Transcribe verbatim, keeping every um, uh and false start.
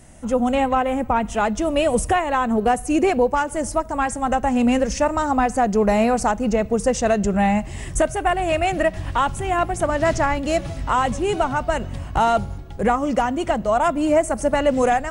जो होने वाले हैं पांच राज्यों में, उसका ऐलान होगा। सीधे भोपाल से इस वक्त हमारे संवाददाता हेमेंद्र शर्मा हमारे साथ जुड़ रहे हैं और साथ ही जयपुर से शरद जुड़ रहे हैं। सबसे पहले हेमेंद्र, आपसे यहाँ पर समझना चाहेंगे, आज ही वहां पर राहुल गांधी का दौरा भी है। सबसे पहले मुरैना